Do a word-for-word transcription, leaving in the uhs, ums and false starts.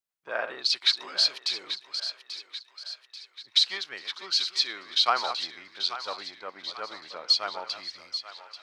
That is exclusive to. Excuse me, exclusive to Simul T V. Visit w w w dot simul t v.